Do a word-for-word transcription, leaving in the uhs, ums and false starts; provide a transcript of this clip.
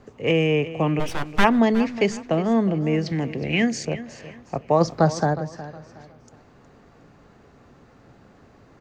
é, quando já está manifestando mesmo a doença, após passar